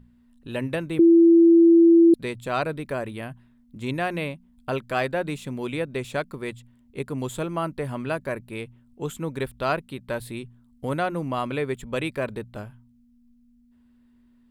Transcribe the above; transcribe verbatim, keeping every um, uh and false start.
London ਦੀ ਦੇ ਚਾਰ ਅਧਿਕਾਰੀਆਂ, ਜਿਨ੍ਹਾਂ ਨੇ ਅਲ ਕਾਇਦਾ ਦੀ ਸ਼ਮੂਲੀਅਤ ਦੇ ਸ਼ੱਕ ਵਿੱਚ ਇੱਕ ਮੁਸਲਮਾਨ 'ਤੇ ਹਮਲਾ ਕਰਕੇ ਉਸ ਨੂੰ ਗ੍ਰਿਫਤਾਰ ਕੀਤਾ ਸੀ, ਉਨ੍ਹਾਂ ਨੂੰ ਮਾਮਲੇ ਵਿੱਚ ਬਰੀ ਕਰ ਦਿੱਤਾ।